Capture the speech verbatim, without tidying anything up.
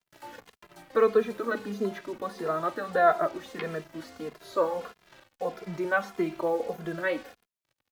protože tuhle písničku posílá Matilda a už si jdeme pustit song od Dynasty Call of the Night.